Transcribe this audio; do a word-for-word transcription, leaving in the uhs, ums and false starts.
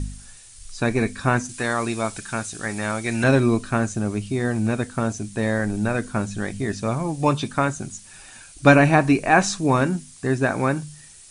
So I get a constant there. I'll leave out the constant right now. I get another little constant over here, and another constant there, and another constant right here. So a whole bunch of constants. But I have the S one, there's that one,